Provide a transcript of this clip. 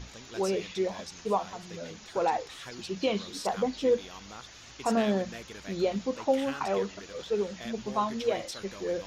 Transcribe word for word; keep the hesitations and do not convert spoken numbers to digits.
我也是很希望他们能过来就是见识一下，但是他们语言不通，还有什么各种父母不方便，其实